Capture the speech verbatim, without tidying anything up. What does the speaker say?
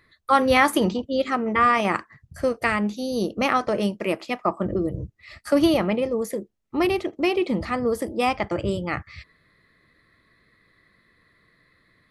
ตอนเนี้ยสิ่งที่พี่ทำได้อ่ะคือการที่ไม่เอาตัวเองเปรียบเทียบกับคนอื่นคือพี่อ่ะไม่ได้รู้สึกไม่ได้ถึงไม่ได้ถึงขั้นรู้สึกแย่กับตัวเองอ่ะ